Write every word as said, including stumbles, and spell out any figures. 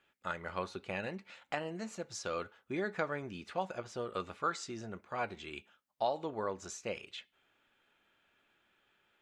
I'm your host, Lucannon, and in this episode, we are covering the twelfth episode of the first season of Prodigy, All the World's a Stage.